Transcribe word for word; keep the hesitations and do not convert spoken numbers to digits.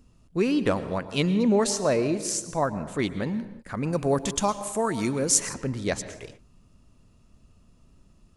We don't want any more slaves, pardon, freedmen, coming aboard to talk for you as happened yesterday.